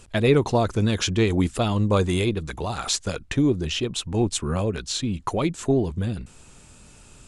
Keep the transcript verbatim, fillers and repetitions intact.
At eight o'clock the next day we found by the aid of the glass that two of the ship's boats were out at sea quite full of men.